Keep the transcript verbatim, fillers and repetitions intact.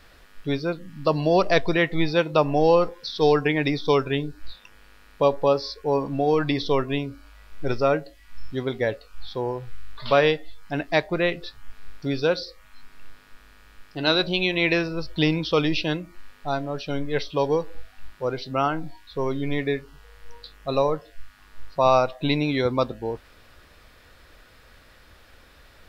tweezer, the more accurate tweezer, the more soldering and desoldering purpose or more desoldering result you will get. So by an accurate tweezers. Another thing you need is this cleaning solution. I am not showing its logo or its brand, so you need it a lot for cleaning your motherboard.